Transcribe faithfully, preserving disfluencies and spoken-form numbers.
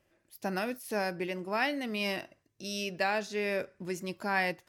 становятся билингвальными, и даже возникает